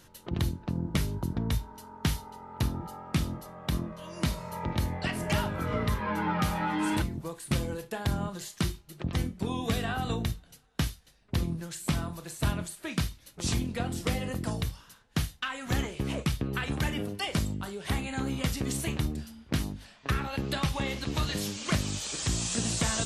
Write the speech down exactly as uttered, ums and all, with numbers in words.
Let's go! Steve walks barely down the street with the big pool way down low. Ain't no sound but the sound of speed. Machine guns ready to go. Are you ready? Hey, are you ready for this? Are you hanging on the edge of your seat? Out of the doorway, the bullets rip to the sound of